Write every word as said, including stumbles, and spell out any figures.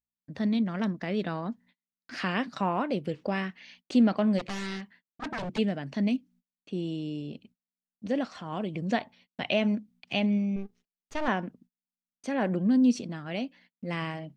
Bản thân ấy nó là một cái gì đó khá khó để vượt qua. Khi mà con người ta mất lòng tin vào bản thân ấy, thì rất là khó để đứng dậy. Và em em chắc là chắc là đúng là như chị nói đấy, là